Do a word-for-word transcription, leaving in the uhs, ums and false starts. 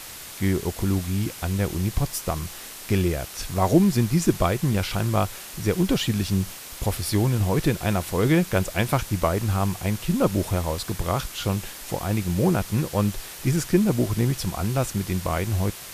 Geökologie an der Uni Potsdam gelehrt. Warum sind diese beiden ja scheinbar sehr unterschiedlichen Professionen heute in einer Folge? Ganz einfach, die beiden haben ein Kinderbuch herausgebracht, schon vor einigen Monaten, und dieses Kinderbuch nehme ich zum Anlass, mit den beiden heute